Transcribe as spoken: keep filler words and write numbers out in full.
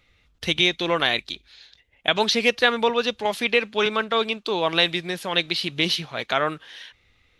থেকে তুলনায় আর কি। এবং সেক্ষেত্রে আমি বলবো যে প্রফিটের পরিমাণটাও কিন্তু অনলাইন বিজনেসে অনেক বেশি বেশি হয়, কারণ